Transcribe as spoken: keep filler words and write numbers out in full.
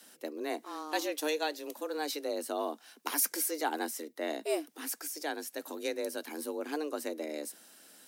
때문에 아. 사실 저희가 지금 코로나 시대에서 마스크 쓰지 않았을 때 예. 마스크 쓰지 않았을 때 거기에 대해서 단속을 하는 것에 대해서